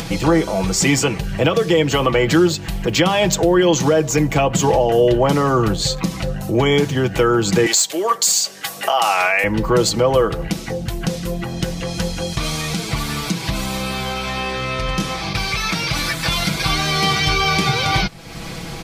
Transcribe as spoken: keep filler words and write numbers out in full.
three on the season. In other games on the majors, the Giants, Orioles, Reds, and Cubs were all winners. With your Thursday sports, I'm Chris Miller.